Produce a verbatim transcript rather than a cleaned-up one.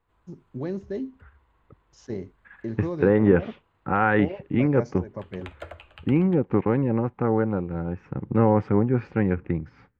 Wednesday, C. El juego de Stranger. Tronos Ay, o La Inga Casa tú. de Papel. Inga tu roña, no está buena la esa. No, según yo es Stranger Things.